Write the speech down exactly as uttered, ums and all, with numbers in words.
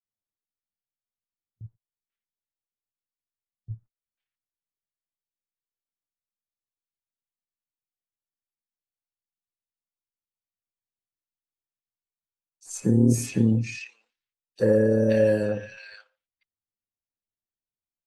Sim, sim. É,